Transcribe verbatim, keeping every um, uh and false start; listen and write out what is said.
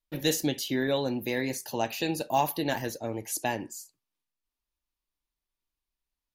of this material in various collections, often at his own expense.